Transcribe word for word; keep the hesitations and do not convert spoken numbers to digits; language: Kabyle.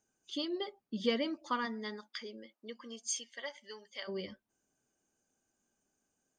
Kim gar imeqqranen ad neqqim, nekkni d tifrat d umtawi.